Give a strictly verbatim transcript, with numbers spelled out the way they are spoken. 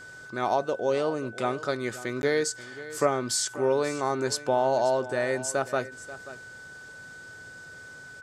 Now all the oil and gunk on your fingers from scrolling on this ball all day and stuff like